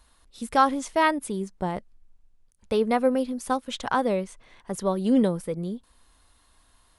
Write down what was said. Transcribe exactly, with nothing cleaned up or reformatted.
He's got his fancies, but they've never made him selfish to others, as well you know, Sydney.